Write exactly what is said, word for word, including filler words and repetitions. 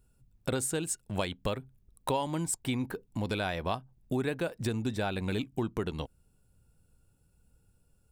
Russell's wiper, common skink മുതലായവ ഉരഗജന്തുജാലങ്ങളിൽ ഉൾപ്പെടുന്നു.